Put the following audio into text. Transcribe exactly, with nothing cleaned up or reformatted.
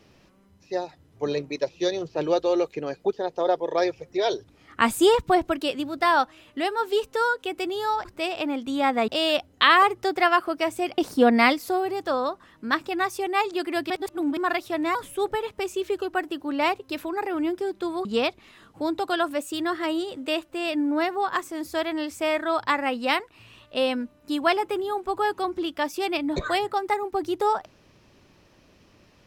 Gracias por la invitación y un saludo a todos los que nos escuchan hasta ahora por Radio Festival. Así es, pues, porque, diputado, lo hemos visto que ha tenido usted en el día de ayer eh, harto trabajo que hacer, regional sobre todo, más que nacional. Yo creo que es un tema regional súper específico y particular, que fue una reunión que tuvo ayer junto con los vecinos ahí de este nuevo ascensor en el Cerro Arrayán, eh, que igual ha tenido un poco de complicaciones. ¿Nos puede contar un poquito?